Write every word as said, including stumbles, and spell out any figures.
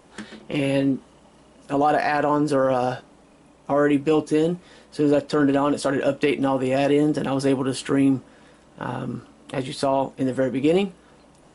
and a lot of add-ons are uh, already built in. As soon as I turned it on, it started updating all the add-ins, and I was able to stream, um, as you saw in the very beginning.